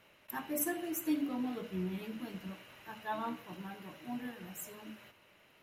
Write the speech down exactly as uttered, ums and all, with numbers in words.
A pesar de este incómodo primer encuentro, acaban formando una relación.